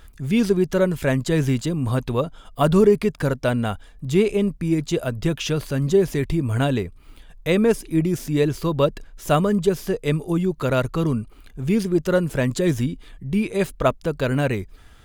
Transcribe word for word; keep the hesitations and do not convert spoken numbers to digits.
वीज वितरण फ्रँचायझीचे महत्त्व अधोरेखित करताना जेएनपीएचे अध्यक्ष संजय सेठी म्हणाले, एमएसईडीसीएल सोबत सामंजस्य एमओयू करार करून वीज वितरण फ्रँचायझी डीएफ प्राप्त करणारे